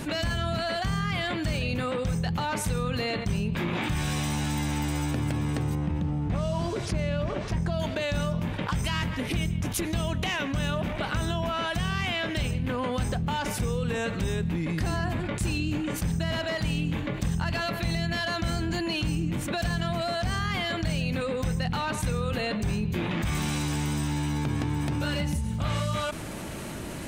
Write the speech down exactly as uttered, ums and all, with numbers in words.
but I know what I am, they know what they are, so let me be. Hotel, Taco Bell, I got the hit that you know damn well, but I know what I am, they know what they are, so let me be. Cut teeth that I believe, I got a feeling that I'm underneath, but I know what I am, they know what they are, so let me be. But it's all